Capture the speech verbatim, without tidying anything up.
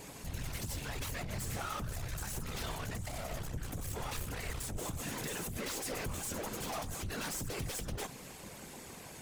Like fast time, I spit on the air before I flip. Then a fish tail, so I pop, then I stick.